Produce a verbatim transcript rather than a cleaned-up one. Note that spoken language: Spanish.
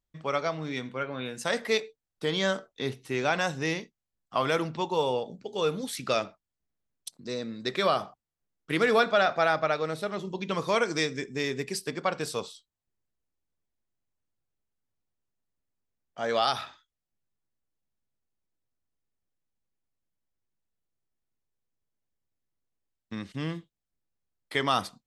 Por acá muy bien, por acá muy bien. ¿Sabés qué? Tenía este, ganas de hablar un poco, un poco de música. ¿De, de qué va? Primero, igual, para, para, para conocernos un poquito mejor, ¿de, de, de, de qué, de qué parte sos? Ahí va. Ujú. ¿Qué más?